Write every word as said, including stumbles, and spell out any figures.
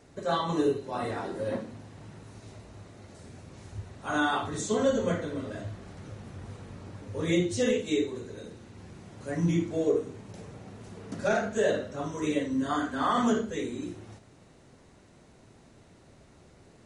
தாமும் இருப்பாயாக. ஆனா அப்படி சொன்னது மட்டுமல்ல, ஒரு எச்சரிக்கையை கொடுக்கிறது. கண்டிப்போடு கர்த்தர் தம்முடைய நாமத்தை